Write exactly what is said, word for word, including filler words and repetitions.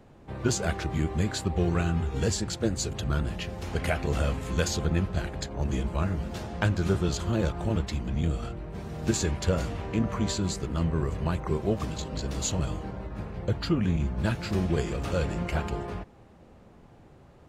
This attribute makes the Boran less expensive to manage. The cattle have less of an impact on the environment and delivers higher quality manure. This in turn increases the number of microorganisms in the soil. A truly natural way of herding cattle.